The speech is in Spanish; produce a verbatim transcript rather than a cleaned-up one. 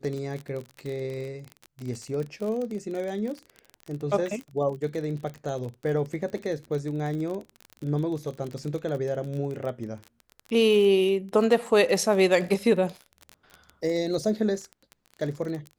tenía creo que dieciocho, diecinueve años. Entonces, Ok. wow, yo quedé impactado. Pero fíjate que después de un año no me gustó tanto. Siento que la vida era muy rápida. ¿Y dónde fue esa vida? ¿En qué ciudad? En Los Ángeles, California.